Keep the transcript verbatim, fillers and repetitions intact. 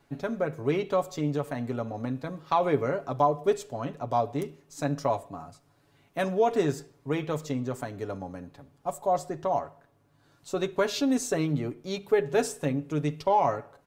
but rate of change of angular momentum, however, about which point? About the center of mass. And what is rate of change of angular momentum? Of course, the torque. So the question is saying you equate this thing to the torque